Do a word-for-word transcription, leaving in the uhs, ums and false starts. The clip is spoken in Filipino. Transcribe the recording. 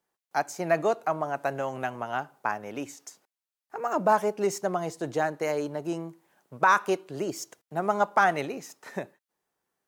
at sinagot ang mga tanong ng mga panelists. Ang mga bucket list ng mga estudyante ay naging bucket list ng mga panelists.